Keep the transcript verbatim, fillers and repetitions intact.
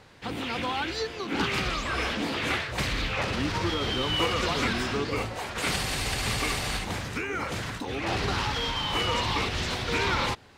数などありえんのだ。いくら頑張っても無駄だ。飛んだ。